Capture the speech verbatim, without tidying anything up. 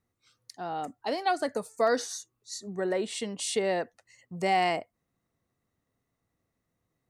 Um, I think that was like the first relationship that